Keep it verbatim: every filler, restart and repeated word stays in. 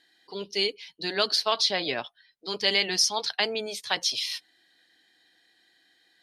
comté de l'Oxfordshire, dont elle est le centre administratif.